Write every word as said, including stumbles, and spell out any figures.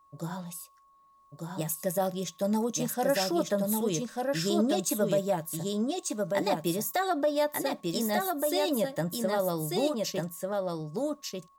пугалась. Я сказал ей, что она очень хорошо ей, танцует, очень хорошо ей нечего бояться. Ей нечего бояться. Она перестала бояться, она перестала и на сцене бояться, танцевала и на сцене лучше, танцевала лучше.